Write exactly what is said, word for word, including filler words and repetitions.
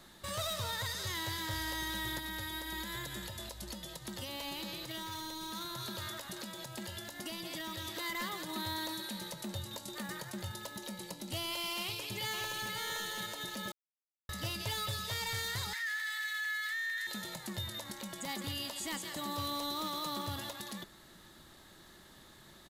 Catur